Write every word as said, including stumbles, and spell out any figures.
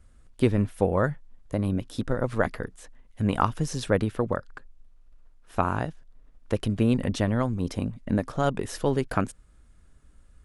Given four, they name a keeper of records, and the office is ready for work. five. They convene a general meeting, and the club is fully constituted.